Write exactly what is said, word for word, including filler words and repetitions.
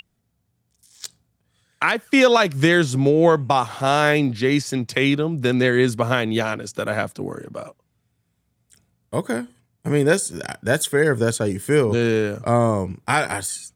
I feel like there's more behind Jason Tatum than there is behind Giannis that I have to worry about. Okay. I mean, that's that's fair if that's how you feel. Yeah. Um, I, I